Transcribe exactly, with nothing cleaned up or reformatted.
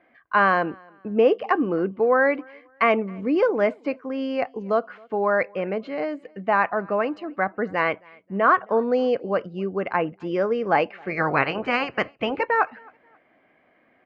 Um, make a mood board and realistically look for images that are going to represent not only what you would ideally like for your wedding day, but think about